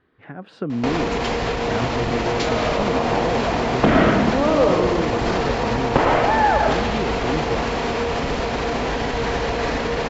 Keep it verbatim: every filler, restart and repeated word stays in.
have some moves. Whoa!